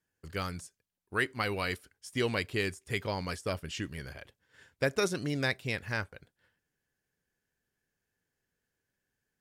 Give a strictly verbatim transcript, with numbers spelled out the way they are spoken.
with guns, rape my wife, steal my kids, take all my stuff, and shoot me in the head. That doesn't mean that can't happen.